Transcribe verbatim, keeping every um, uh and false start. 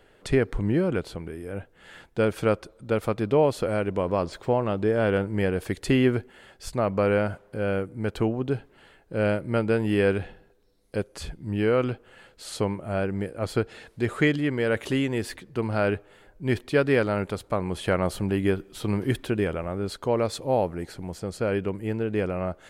te på mjölet som det ger. Därför att, därför att idag så är det bara valskvarnar. Det är en mer effektiv, snabbare eh, metod. Eh, men den ger ett mjöl som är mer, alltså det skiljer mera kliniskt de här nyttiga delarna av spannmålskärnan som ligger som de yttre delarna. Det skalas av liksom, och sen så är det de inre delarna